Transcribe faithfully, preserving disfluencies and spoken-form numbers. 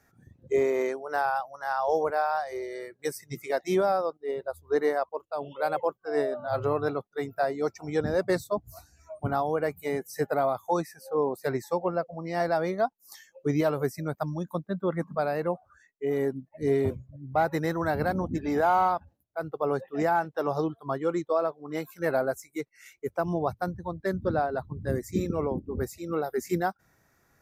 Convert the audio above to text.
eh, una, una obra eh, bien significativa, donde la Subdere aporta un gran aporte de alrededor de los treinta y ocho millones de pesos, una obra que se trabajó y se socializó con la comunidad de La Vega. Hoy día los vecinos están muy contentos porque este paradero eh, eh, va a tener una gran utilidad tanto para los estudiantes, los adultos mayores y toda la comunidad en general. Así que estamos bastante contentos, la, la Junta de Vecinos, los, los vecinos, las vecinas,